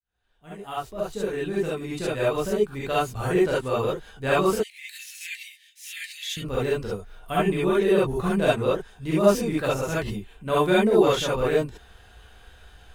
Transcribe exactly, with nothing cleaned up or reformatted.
आणि आसपासच्या रेल्वे जमिनीच्या व्यावसायिक विकास भाडे तत्वावर व्यावसायिक विकासासाठी साठ वर्षांपर्यंत आणि निवडलेल्या भूखंडांवर निवासी विकासासाठी नव्याण्णव वर्षापर्यंत